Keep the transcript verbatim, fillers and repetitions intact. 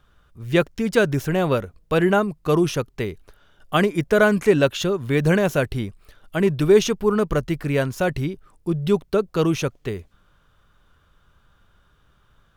व्यक्तीच्या दिसण्यावर परिणाम करू शकते आणि इतरांचे लक्ष वेधण्यासाठी आणि द्वेषपूर्ण प्रतिक्रियांसाठी उद्युक्त करू शकते.